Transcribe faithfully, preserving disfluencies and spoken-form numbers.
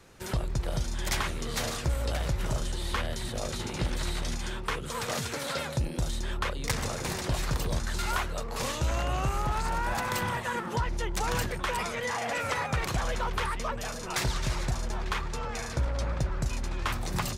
Fucked up, niggas acting flat, cause it's sad, salty, innocent. Who the fuck protecting us while you fucking buckle up? Cause I got questions. I got a question! Why was the question that is happening? Can we go back on everything?